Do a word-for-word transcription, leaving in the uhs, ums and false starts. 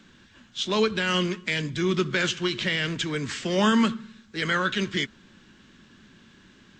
slow it down, and do the best we can to inform the American people.